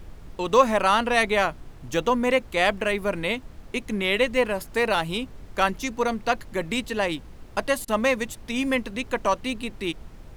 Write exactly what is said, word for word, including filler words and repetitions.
ਉਦੋਂ ਹੈਰਾਨ ਰਹਿ ਗਿਆ ਜਦੋਂ ਮੇਰੇ ਕੈਬ ਡਰਾਈਵਰ ਨੇ ਇੱਕ ਨੇੜੇ ਦੇ ਰਸਤੇ ਰਾਹੀਂ ਕਾਂਚੀਪੁਰਮ ਤੱਕ ਗੱਡੀ ਚਲਾਈ ਅਤੇ ਸਮੇਂ ਵਿੱਚ ਤੀਹ ਮਿੰਟ ਦੀ ਕਟੌਤੀ ਕੀਤੀ।